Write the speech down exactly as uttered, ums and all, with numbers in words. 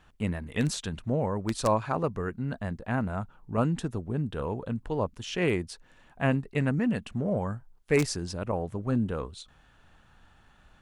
In an instant more we saw Haliburton and Anna run to the window and pull up the shades, and in a minute more faces at all the windows.